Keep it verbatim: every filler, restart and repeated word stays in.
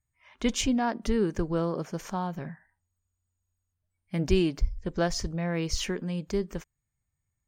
Did she not do the will of the Father? Indeed, the Blessed Mary certainly did the